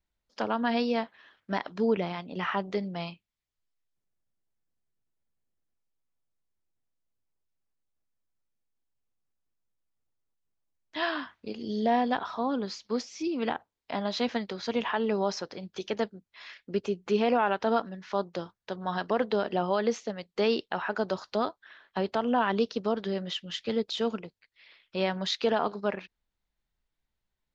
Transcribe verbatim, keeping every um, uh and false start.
طالما هي مقبولة يعني إلى حد ما. لا لا خالص، بصي لا، انا شايفه ان توصلي لحل وسط. انت كده ب- بتديها له على طبق من فضه. طب ما هي برضه لو هو لسه متضايق او حاجه ضغطاه هيطلع عليكي برضه. هي مش مشكله شغلك، هي مشكله اكبر.